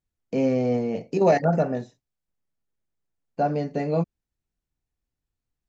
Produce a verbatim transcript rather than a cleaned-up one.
Eh, y bueno, también, también tengo,